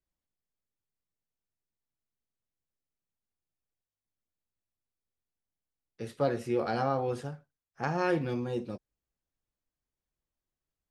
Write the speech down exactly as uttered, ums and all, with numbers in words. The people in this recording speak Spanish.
Es parecido a la babosa. Ay, no me... No.